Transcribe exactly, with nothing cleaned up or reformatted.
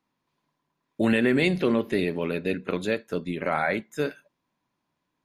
Un elemento notevole del progetto di Wright